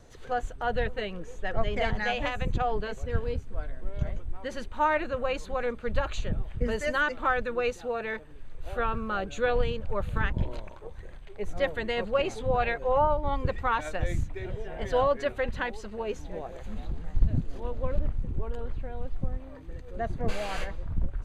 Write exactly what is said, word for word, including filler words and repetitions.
plus other things that okay, they, they haven't told us. It's their wastewater, right? This is part of the wastewater in production, is but it's not part of the wastewater from uh, drilling or fracking. It's different. They have wastewater all along the process. It's all different types of wastewater. What, what, are, the, what are those trailers for? That's for water.